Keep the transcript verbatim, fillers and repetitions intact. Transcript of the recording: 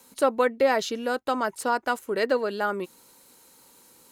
चो बड्डे आशिल्लो तो मात्सो आतां फुडें दवरला आमी.